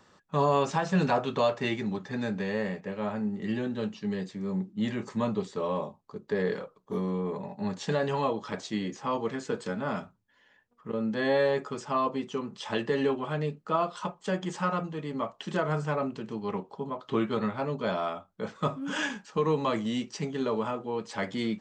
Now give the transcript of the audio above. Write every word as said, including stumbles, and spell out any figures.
어, 사실은 나도 너한테 얘기는 못 했는데, 내가 한 일 년 전쯤에 지금 일을 그만뒀어. 그때, 그, 어, 친한 형하고 같이 사업을 했었잖아. 그런데 그 사업이 좀 잘 되려고 하니까 갑자기 사람들이 막 투자를 한 사람들도 그렇고 막 돌변을 하는 거야. 그래서 음, 서로 막 이익 챙기려고 하고 자기